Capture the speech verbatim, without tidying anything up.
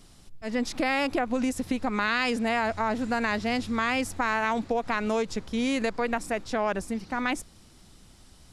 A gente quer que a polícia fique mais, né, ajudando a gente, mais parar um pouco à noite aqui, depois das sete horas, assim, ficar mais